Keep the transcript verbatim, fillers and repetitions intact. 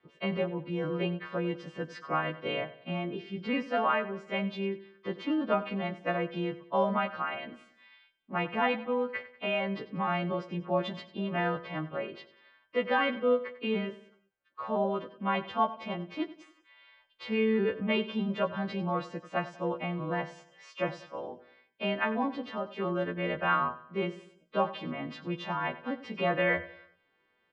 and there will be a link for you to subscribe there. And if you do so, I will send you the two documents that I give all my clients, my guidebook and my most important email template. The guidebook is called My Top ten Tips to Making Job Hunting More Successful and Less Stressful. And I want to talk to you a little bit about this document, which I put together